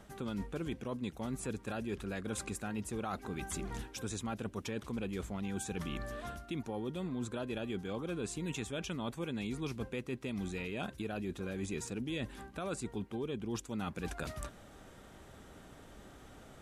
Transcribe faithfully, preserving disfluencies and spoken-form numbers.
prvi probni koncert radiotelegrafske stanice u Rakovici, što se smatra početkom radiofonije u Srbiji. Tim povodom, u zgradi Radio Beograda sinoć je svečano otvorena izložba P T T muzeja i Radio-televizije Srbije, Talasi kulture, društvo napretka.